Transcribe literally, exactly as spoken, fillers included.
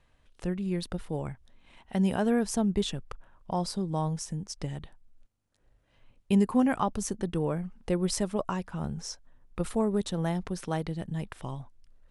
thirty years before, and the other of some bishop, also long since dead. In the corner opposite the door there were several icons, before which a lamp was lighted at nightfall.